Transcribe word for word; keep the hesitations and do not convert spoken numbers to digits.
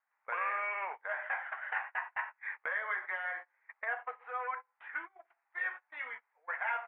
But oh. But anyways, guys, episode two fifty. We, we're half